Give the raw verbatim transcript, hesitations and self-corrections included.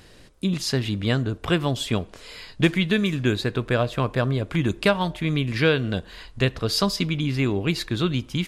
Il s'agit bien de prévention. Depuis deux mille deux, cette opération a permis à plus de quarante-huit mille jeunes d'être sensibilisés aux risques auditifs